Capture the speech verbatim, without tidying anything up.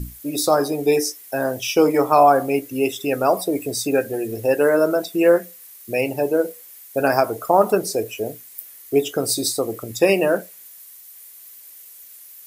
resizing this and show you how I made the H T M L. So you can see that there is a header element here, main header. Then I have a content section, which consists of a container,